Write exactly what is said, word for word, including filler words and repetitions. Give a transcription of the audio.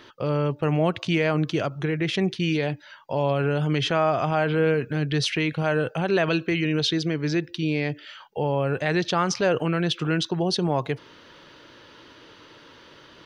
promote किया है, उनकी अपग्रेडेशन की है और हमेशा हर डिस्ट्रिक्ट हर हर लेवल पे यूनिवर्सिटीज़ में विज़िट किए हैं और एज ए चांसलर उन्होंने स्टूडेंट्स को बहुत से मौके